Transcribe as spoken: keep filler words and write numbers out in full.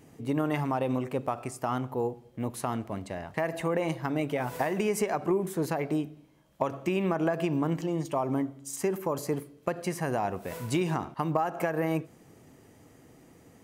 जिन्होंने हमारे मुल्क पाकिस्तान को नुकसान पहुंचाया। खैर छोड़ें, हमें क्या। एल डी ए से अप्रूव्ड सोसाइटी और तीन मरला की मंथली इंस्टॉलमेंट सिर्फ और सिर्फ पच्चीस हज़ार रुपये। जी हाँ, हम बात कर रहे हैं